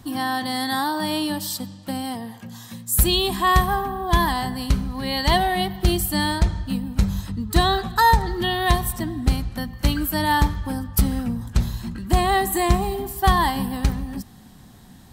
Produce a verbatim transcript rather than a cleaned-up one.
out and I'll lay your shit bare. See how I leave with every piece of you. Don't underestimate the things that I will do. There's a fire